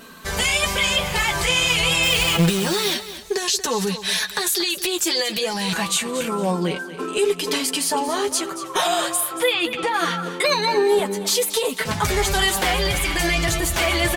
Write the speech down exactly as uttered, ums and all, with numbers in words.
Белая? Да что вы, ослепительно белая. Хочу роллы. Или китайский салатик. О, стейк, да! Нет, чизкейк. А в наш в стайле всегда найдешь ты в стайле.